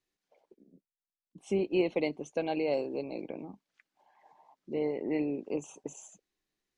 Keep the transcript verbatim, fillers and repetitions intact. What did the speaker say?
Sí, y diferentes tonalidades de negro, ¿no? De- del- es, es,